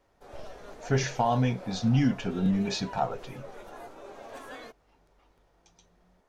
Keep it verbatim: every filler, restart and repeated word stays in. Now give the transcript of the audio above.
Fish farming is new to the municipality.